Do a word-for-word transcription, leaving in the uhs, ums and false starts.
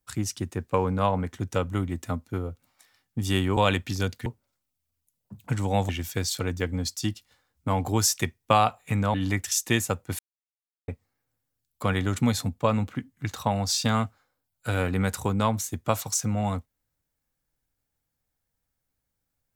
prise qui n'était pas aux normes et que le tableau il était un peu euh, vieillot à l'épisode que je vous renvoie, j'ai fait sur les diagnostics, mais en gros c'était pas énorme. L'électricité ça peut faire quand les logements ils sont pas non plus ultra anciens, euh, les mettre aux normes c'est pas forcément un